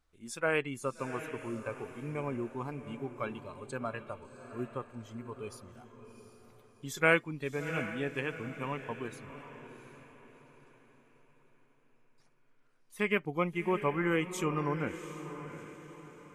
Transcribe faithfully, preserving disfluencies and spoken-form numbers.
이스라엘이 있었던 것으로 보인다고 익명을 요구한 미국 관리가 어제 말했다고 로이터 통신이 보도했습니다. 이스라엘 군 대변인은 이에 대해 논평을 거부했습니다. 세계보건기구 더블유에이치오는 오늘